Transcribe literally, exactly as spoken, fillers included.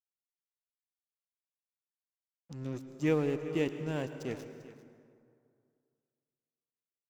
Ну сделай опять настежь.